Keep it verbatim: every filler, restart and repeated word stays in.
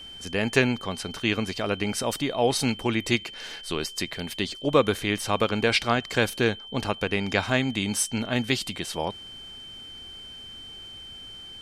Die Präsidentin konzentrieren sich allerdings auf die Außenpolitik. So ist sie künftig Oberbefehlshaberin der Streitkräfte und hat bei den Geheimdiensten ein wichtiges Wort.